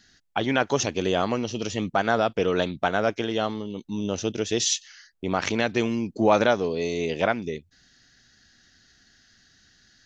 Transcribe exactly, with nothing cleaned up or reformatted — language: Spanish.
Hay una cosa que le llamamos nosotros empanada, pero la empanada que le llamamos no- nosotros es, imagínate un cuadrado eh, grande,